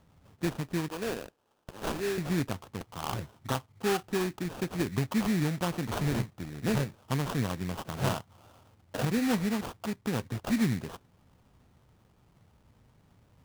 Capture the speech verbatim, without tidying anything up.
で、先ほどね、市営住宅とか、はい、学校教育施設で ろくじゅうよんパーセント 占めるっていうね、はい、話がありましたが、これも減らすことはできるんです。